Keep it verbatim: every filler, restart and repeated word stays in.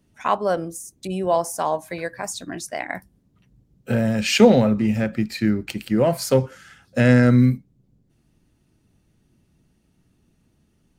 problems do you all solve for your customers there? Uh, sure, I'll be happy to kick you off. So um,